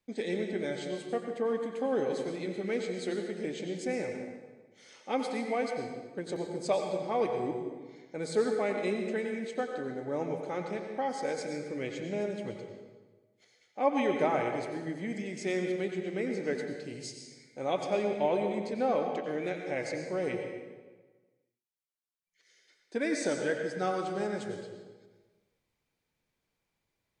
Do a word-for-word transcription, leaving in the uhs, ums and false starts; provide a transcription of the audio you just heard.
to AIM International's preparatory tutorials for the Information Certification Exam. I'm Steve Weissman, Principal Consultant of Holly Group, and a certified AIM training instructor in the realm of content process and information management. I'll be your guide as we review the exam's major domains of expertise, and I'll tell you all you need to know to earn that passing grade. Today's subject is knowledge management.